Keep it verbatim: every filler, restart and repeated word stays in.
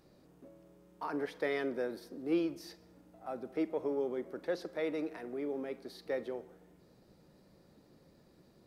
understand the needs of the people who will be participating, and we will make the schedule